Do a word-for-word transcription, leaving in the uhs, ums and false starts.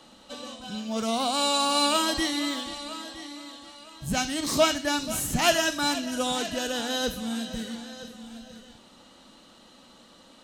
مرادی زمین خوردم سر من را گرفتی